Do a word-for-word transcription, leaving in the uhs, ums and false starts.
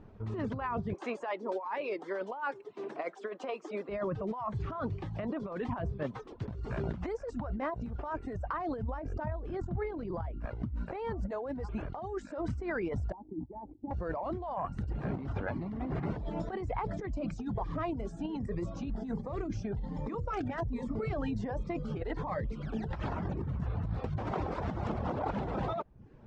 This is lounging seaside Hawaii, and you're in luck. Extra takes you there with the lost hunk and devoted husband. This is what Matthew Fox's island lifestyle is really like. Fans know him as the oh-so-serious Doctor Jack Shepherd on Lost. Are you threatening me? But as Extra takes you behind the scenes of his G Q photo shoot, you'll find Matthew's really just a kid at heart.